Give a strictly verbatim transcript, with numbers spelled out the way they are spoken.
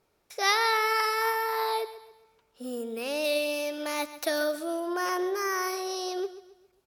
הנה מה טוב ומה נעים,